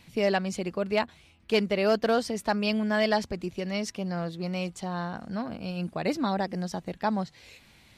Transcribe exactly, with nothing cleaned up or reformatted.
de la Misericordia, que entre otros es también una de las peticiones que nos viene hecha, ¿no?, en Cuaresma, ahora que nos acercamos.